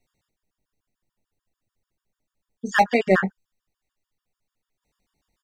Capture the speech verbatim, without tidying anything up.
desapegar